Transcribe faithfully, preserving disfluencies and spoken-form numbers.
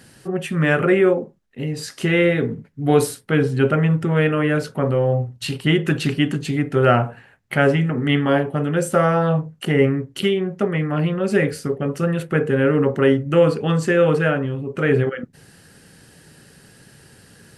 Mucho y me río es que vos, pues yo también tuve novias cuando chiquito, chiquito, chiquito, o sea, casi no, mi ma- cuando uno estaba que en quinto, me imagino sexto, ¿cuántos años puede tener uno? Por ahí dos, once, doce años o trece, bueno.